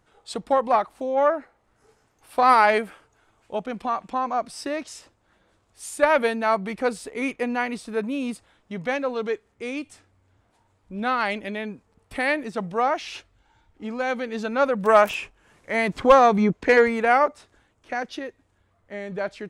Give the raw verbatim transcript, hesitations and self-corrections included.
support block four, five, open palm, palm up six, seven. Now because eight and nine is to the knees, you bend a little bit, eight, nine, and then ten is a brush, eleven is another brush, and twelve, you parry it out, catch it, and that's your